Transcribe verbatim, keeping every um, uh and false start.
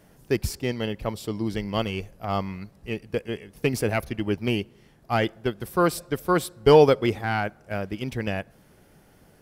thick skin when it comes to losing money, um, it, the, it, things that have to do with me. I, the, the, first, the first bill that we had, uh, the internet,